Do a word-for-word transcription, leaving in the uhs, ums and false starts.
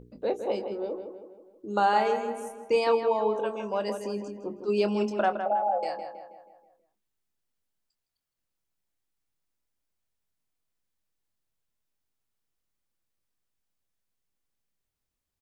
Perfeito, viu. Mas tem alguma outra memória assim, tipo, tu ia muito pra praia?